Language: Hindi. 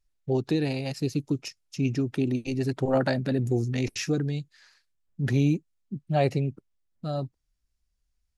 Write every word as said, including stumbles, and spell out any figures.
होते रहे ऐसी ऐसी कुछ चीजों के लिए। जैसे थोड़ा टाइम पहले भुवनेश्वर में भी आई थिंक